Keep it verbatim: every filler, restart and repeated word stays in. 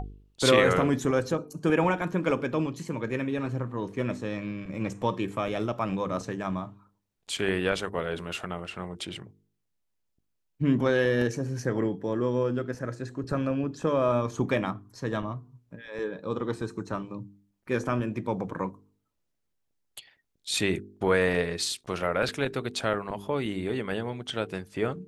Pero sí, está muy chulo. De hecho, tuvieron una canción que lo petó muchísimo, que tiene millones de reproducciones en, en Spotify, Alda Pangora se llama. sí, ya sé cuál es, me suena, me suena muchísimo. Mm, Pues es ese grupo. Luego yo que sé, ahora estoy escuchando mucho a Sukena, se llama. Eh, otro que estoy escuchando, que es también tipo pop rock. Sí, pues, pues la verdad es que le tengo que echar un ojo y oye, me ha llamado mucho la atención